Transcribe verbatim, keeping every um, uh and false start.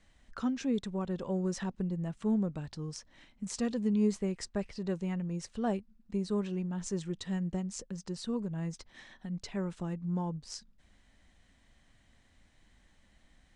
Contrary to what had always happened in their former battles, instead of the news they expected of the enemy's flight, these orderly masses returned thence as disorganized and terrified mobs.